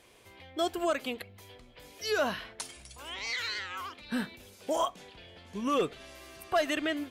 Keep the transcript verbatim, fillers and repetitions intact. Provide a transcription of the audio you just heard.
Not working. Oh, look, Spider-Man